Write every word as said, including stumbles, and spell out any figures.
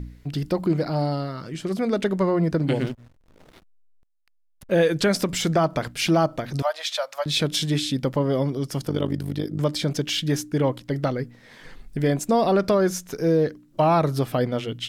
TikToku i wie, a już rozumiem, dlaczego popełnił ten błąd. Mhm. Często przy datach, przy latach, dwadzieścia, dwadzieścia, trzydzieści, to powie on, co wtedy robi, dwa tysiące trzydziesty rok i tak dalej. Więc no, ale to jest y, bardzo fajna rzecz.